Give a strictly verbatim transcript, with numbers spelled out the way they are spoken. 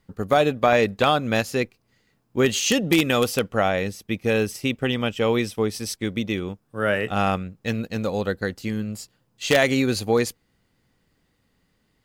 provided by Don Messick, which should be no surprise because he pretty much always voices Scooby-Doo. Right. Um, in, in the older cartoons. Shaggy was voiced